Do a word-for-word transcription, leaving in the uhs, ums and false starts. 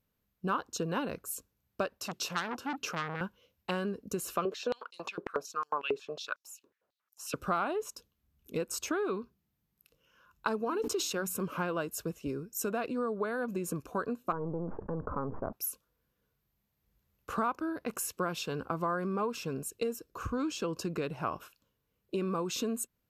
not genetics, but to childhood trauma and dysfunctional interpersonal relationships. Surprised? It's true. I wanted to share some highlights with you so that you're aware of these important findings and concepts. Proper expression of our emotions is crucial to good health. Emotions